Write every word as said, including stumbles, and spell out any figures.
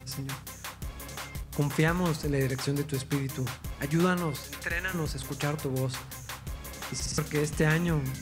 Señor. Confiamos en la dirección de tu Espíritu. Ayúdanos, entrénanos a escuchar tu voz. Y Señor, que este año